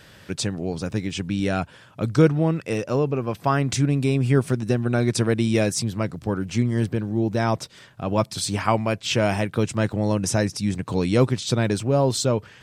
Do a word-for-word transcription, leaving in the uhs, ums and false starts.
the Timberwolves. I think it should be uh, a good one, a, a little bit of a fine-tuning game here for the Denver Nuggets already. Uh, it seems Michael Porter Junior has been ruled out. Uh, we'll have to see how much uh, head coach Michael Malone decides to use Nikola Jokic tonight as well. So